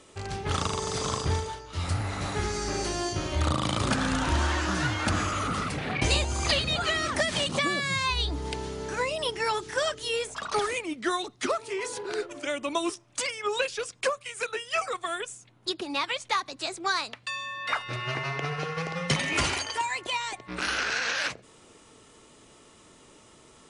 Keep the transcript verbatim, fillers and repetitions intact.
It's Greenie Girl cookie time! Greenie Girl cookies? Greenie Girl cookies? They're the most delicious cookies in the universe! You can never stop at just one. Sorry, Cat!